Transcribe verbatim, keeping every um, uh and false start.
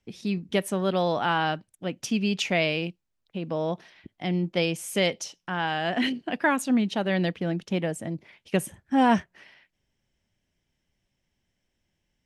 he gets a little uh, like T V tray table, and they sit uh, across from each other and they're peeling potatoes. And he goes, ah,